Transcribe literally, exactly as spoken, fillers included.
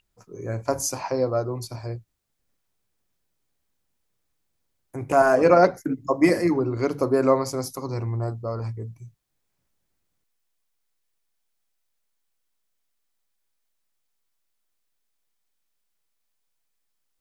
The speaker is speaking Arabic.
يعني فات صحية بقى دهون صحية. انت ايه رأيك في الطبيعي والغير طبيعي، اللي هو مثلا الناس تاخد هرمونات بقى والحاجات دي؟